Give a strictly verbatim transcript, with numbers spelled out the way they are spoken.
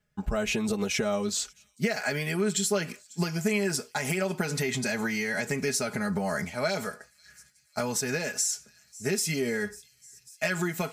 impressions on the shows. Yeah, I mean, it was just like, like the thing is, I hate all the presentations every year. I think they suck and are boring. However, I will say this. This year, every fucking